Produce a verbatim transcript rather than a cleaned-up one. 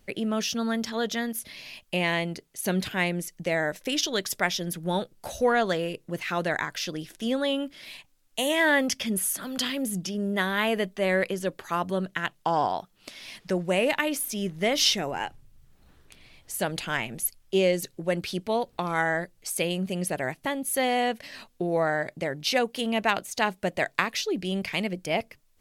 emotional intelligence, and sometimes their facial expressions won't correlate with how they're actually feeling, and can sometimes deny that there is a problem at all. The way I see this show up sometimes is when people are saying things that are offensive or they're joking about stuff, but they're actually being kind of a dick.